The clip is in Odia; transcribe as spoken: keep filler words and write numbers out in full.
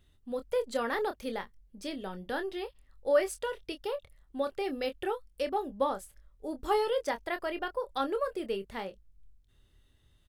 ମୋତେ ଜଣା ନଥିଲା ଯେ ଲଣ୍ଡନରେ 'ଓଏଷ୍ଟର୍' ଟିକେଟ୍ ମୋତେ ମେଟ୍ରୋ ଏବଂ ବସ୍ ଉଭୟରେ ଯାତ୍ରା କରିବାକୁ ଅନୁମତି ଦେଇଥାଏ।